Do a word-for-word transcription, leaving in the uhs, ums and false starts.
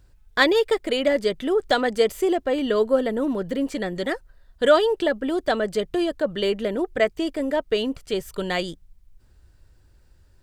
అనేక క్రీడా జట్లు తమ జెర్సీలపై లోగోలను ముద్రించినందున, రోయింగ్ క్లబ్బులు తమ జట్టు యొక్క బ్లేడ్లను ప్రత్యేకంగా పెయింట్ చేసుకున్నాయి.